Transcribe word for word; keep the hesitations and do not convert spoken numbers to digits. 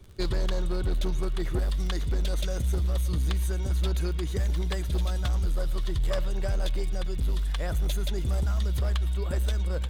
Wählen würdest du wirklich rappen, ich bin das Letzte, was du siehst, denn es wird tödlich enden. Denkst du, mein Name sei wirklich Kevin, geiler Gegnerbezug. Erstens ist nicht mein Name, zweitens du heißt Emre.